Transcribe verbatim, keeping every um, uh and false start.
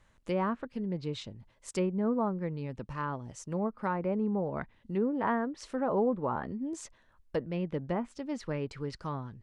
The African magician stayed no longer near the palace, nor cried any more, "New lamps for old ones," but made the best of his way to his khan.